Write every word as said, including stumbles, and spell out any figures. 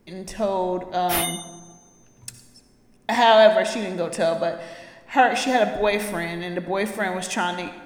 and told, um, however, she didn't go tell, but her, she had a boyfriend, and the boyfriend was trying to